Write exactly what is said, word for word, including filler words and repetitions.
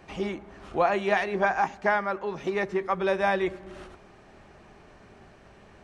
وأن يعرف أحكام الأضحية قبل ذلك.